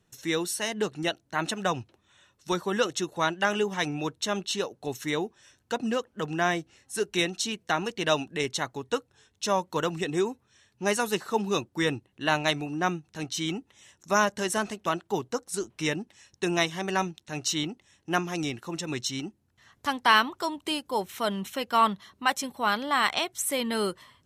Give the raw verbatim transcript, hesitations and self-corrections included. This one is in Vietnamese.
phiếu sẽ được nhận tám trăm đồng. Với khối lượng chứng khoán đang lưu hành một trăm triệu cổ phiếu, cấp nước Đồng Nai dự kiến chi tám mươi tỷ đồng để trả cổ tức cho cổ đông hiện hữu. Ngày giao dịch không hưởng quyền là ngày năm tháng chín và thời gian thanh toán cổ tức dự kiến từ ngày hai mươi lăm tháng chín năm hai nghìn không trăm mười chín. Tháng tám, công ty cổ phần Fecon, mã chứng khoán là ép xê en,